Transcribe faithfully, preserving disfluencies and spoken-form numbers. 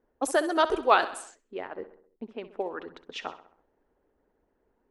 I'll send them up at once, he added, and came forward into the shop.